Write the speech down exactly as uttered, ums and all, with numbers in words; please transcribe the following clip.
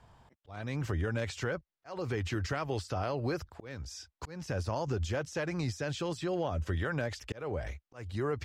Planning for your next trip? Elevate your travel style with Quince. Quince has all the jet-setting essentials you'll want for your next getaway, like European